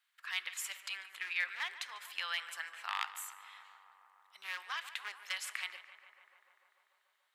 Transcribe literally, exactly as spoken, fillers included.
kind of sifting through your mental feelings and thoughts, and you're left with this kind of